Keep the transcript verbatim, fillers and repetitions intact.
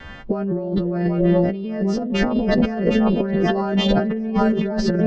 One rolled away, and he had some trouble to get it up where his lodged underneath the dresser.